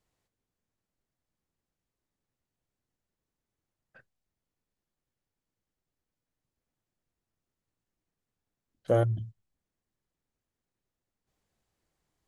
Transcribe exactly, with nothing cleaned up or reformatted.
فاهم.